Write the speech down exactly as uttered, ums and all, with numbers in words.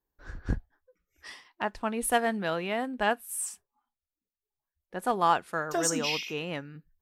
At twenty-seven million, that's that's a lot for a really old game.